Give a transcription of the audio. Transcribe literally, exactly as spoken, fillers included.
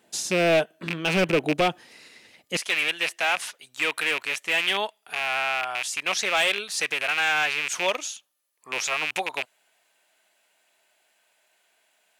eh, más me preocupa es que a nivel de staff, yo creo que este año, uh, si no se va él, se pegarán a James Wars, lo usarán un poco como